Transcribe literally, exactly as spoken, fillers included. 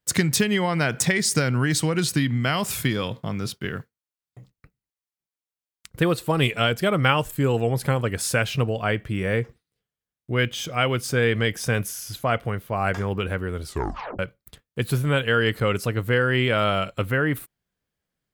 Let's continue on that taste then. Reese, what is the mouthfeel on this beer? I think what's funny, uh, it's got a mouthfeel of almost kind of like a sessionable I P A, which I would say makes sense. It's five point five, and a little bit heavier than a sour, but it's within that area code. It's like a very, uh, a very